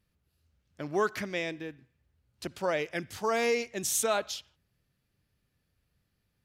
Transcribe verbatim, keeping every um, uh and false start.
And we're commanded to pray, and pray in such